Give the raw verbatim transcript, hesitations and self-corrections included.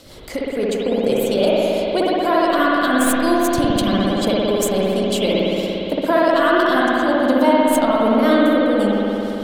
Cookridge Hall this year, with the Pro-Am and Schools Team Championship also featuring. The Pro-Am and corporate events are renowned for bringing